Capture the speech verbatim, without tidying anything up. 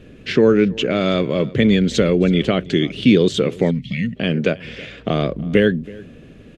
shortage of opinions uh, when you talk to Heels, a former player, and uh, uh, very